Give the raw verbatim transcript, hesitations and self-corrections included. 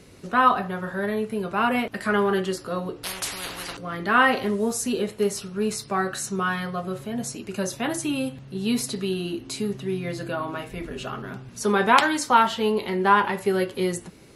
about. I've never heard anything about it. I kind of want to just go with a blind eye, and we'll see if this re-sparks my love of fantasy, because fantasy used to be two, three years ago my favorite genre. So my battery is flashing, and that I feel like is the